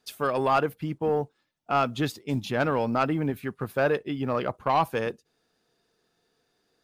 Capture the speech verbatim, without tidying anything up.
for a lot of people, uh, just in general, not even if you're prophetic, you know, like a prophet,